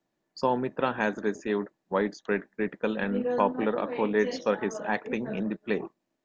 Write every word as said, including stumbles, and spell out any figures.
Soumitra has received widespread critical and popular accolades for his acting in the play.